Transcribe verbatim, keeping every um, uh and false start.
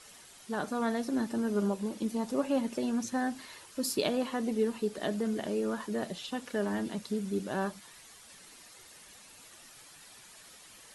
لا طبعا لازم نهتم بالمضمون. انت هتروحي هتلاقي مثلا، بصي اي حد بيروح يتقدم لاي واحدة الشكل العام اكيد بيبقى